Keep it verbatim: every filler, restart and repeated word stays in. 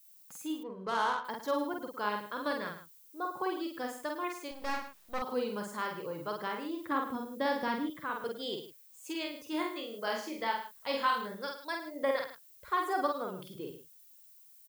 ꯑꯁꯤꯒꯨꯝꯕ ꯑꯆꯧꯕ ꯗꯨꯀꯥꯟ ꯑꯃꯅ ꯃꯈꯣꯏꯒꯤ ꯀꯁꯇꯃꯔꯁꯤꯡꯗ ꯃꯈꯣꯏ ꯃꯁꯥꯒꯤ ꯑꯣꯏꯕ ꯒꯥꯔꯤ ꯈꯥꯝꯐꯝꯗ ꯒꯥꯔꯤ ꯈꯥꯝꯕꯒꯤ ꯁꯦꯟ ꯊꯤꯍꯟꯅꯤꯡꯕ ꯑꯁꯤꯗ ꯑꯩꯍꯥꯛꯅ ꯉꯛꯃꯟꯗꯅ ꯊꯥꯖꯕ ꯉꯝꯈꯤꯗꯦ ꯫